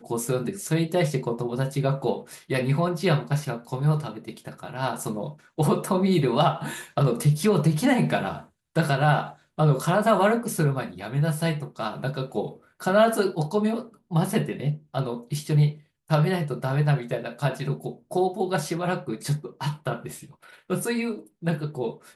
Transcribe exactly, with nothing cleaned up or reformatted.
こうするんです。それに対してこう友達がこう、いや、日本人は昔は米を食べてきたから、その、オートミールは、あの、適応できないから、だから、あの、体を悪くする前にやめなさいとか、なんかこう、必ずお米を混ぜてね、あの、一緒に食べないとダメだみたいな感じの、こう、攻防がしばらくちょっとあったんですよ。そういう、なんかこう、